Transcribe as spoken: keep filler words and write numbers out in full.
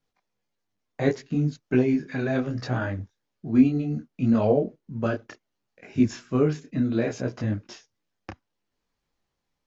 Atkins played eleven times, winning in all but his first and last attempts.